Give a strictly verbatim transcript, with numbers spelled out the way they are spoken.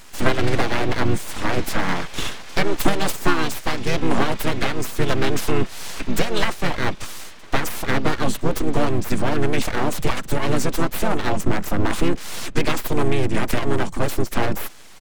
Meine Niederrhein am Freitag. Im Tennis Forest, da geben heute ganz viele Menschen den Löffel ab. Das aber aus gutem Grund. Sie wollen nämlich auf die aktuelle Situation aufmerksam machen. Die Gastronomie, die hat ja immer noch größtenteils